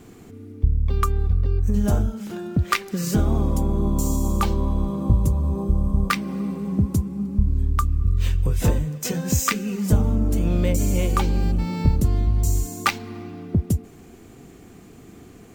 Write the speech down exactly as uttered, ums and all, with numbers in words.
Love Zone, where fantasies only made.